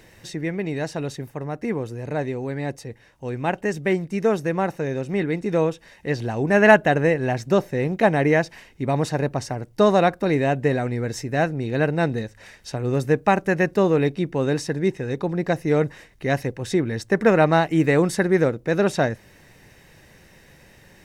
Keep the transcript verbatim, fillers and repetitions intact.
Y bienvenidas a los informativos de Radio U M H. Hoy martes veintidós de marzo de dos mil veintidós, es la una de la tarde, las doce en Canarias, y vamos a repasar toda la actualidad de la Universidad Miguel Hernández. Saludos de parte de todo el equipo del Servicio de Comunicación que hace posible este programa y de un servidor, Pedro Sáez.